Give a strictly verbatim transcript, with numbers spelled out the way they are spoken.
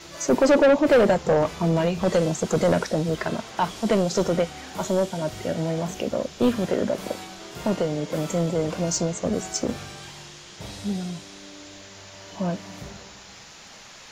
そこそこのホテルだとあんまりホテルの外出なくてもいいかな。あ、ホテルの外で遊ぼうかなって思いますけど、いいホテルだとホテルにいても全然楽しめそうですし。うん、はい。